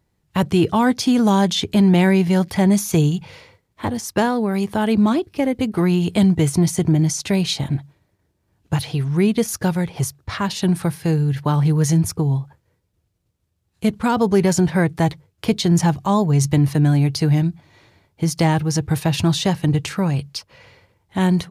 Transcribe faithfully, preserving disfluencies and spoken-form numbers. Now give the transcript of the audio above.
at the R T Lodge in Maryville, Tennessee, had a spell where he thought he might get a degree in business administration. But he rediscovered his passion for food while he was in school. It probably doesn't hurt that kitchens have always been familiar to him. His dad was a professional chef in Detroit, and